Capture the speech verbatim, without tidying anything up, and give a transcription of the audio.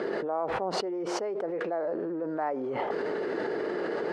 Là, enfoncer les seins avec la, le maille.